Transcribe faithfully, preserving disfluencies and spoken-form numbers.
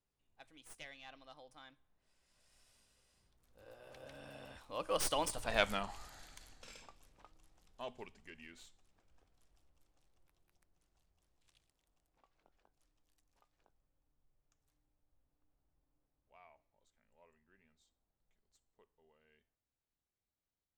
After me staring at him the whole time. Uh, well, look at all the stolen stuff I have now. I'll put it to good use. Wow, that was kind of a lot of ingredients. Okay, let's put away